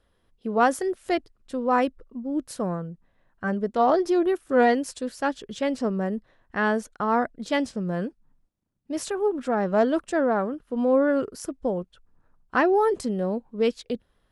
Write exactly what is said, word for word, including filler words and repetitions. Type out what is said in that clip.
He wasn't fit to wipe boots on, and with all due deference to such gentlemen as are gentlemen, Mister Hoopdriver looked around for moral support. I want to know which it